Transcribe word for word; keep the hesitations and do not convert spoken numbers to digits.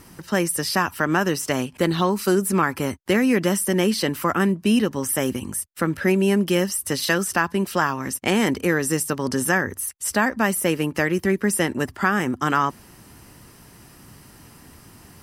place to shop for Mother's Day than Whole Foods Market. They're your destination for unbeatable savings, from premium gifts to show-stopping flowers and irresistible desserts. Start by saving thirty-three percent with Prime on all